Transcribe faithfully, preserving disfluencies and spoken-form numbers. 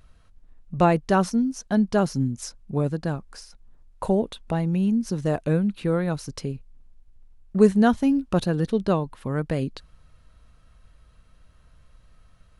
By dozens and dozens were the ducks, caught by means of their own curiosity, with nothing but a little dog for a bait.